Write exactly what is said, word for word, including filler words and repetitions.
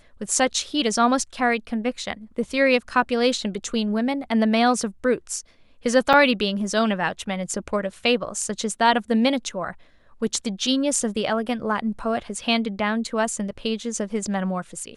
with such heat as almost carried conviction, the theory of copulation between women and the males of brutes, his authority being his own avouchment in support of fables such as that of the Minotaur, which the genius of the elegant Latin poet has handed down to us in the pages of his Metamorphoses.